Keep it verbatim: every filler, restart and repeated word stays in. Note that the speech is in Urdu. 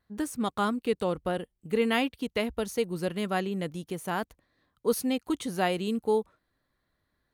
دس مقام کے طور پر گرینائٹ کی تہہ پر سے گزرنے والی ندی کے ساتھ، اس نے کچھ زائرین کو